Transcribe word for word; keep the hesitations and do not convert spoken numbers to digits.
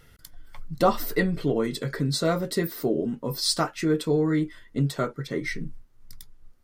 Duff employed a conservative form of statutory interpretation.